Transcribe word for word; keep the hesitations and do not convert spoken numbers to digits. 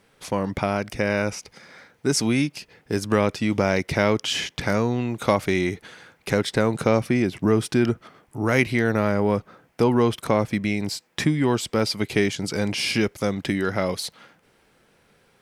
Farm Podcast. This week is brought to you by Couchtown Coffee. Couchtown Coffee is roasted right here in Iowa. They'll roast coffee beans to your specifications and ship them to your house.